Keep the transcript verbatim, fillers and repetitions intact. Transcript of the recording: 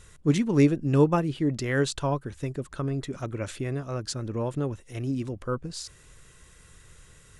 Would you believe it? Nobody here dares talk or think of coming to Agrafena Alexandrovna with any evil purpose.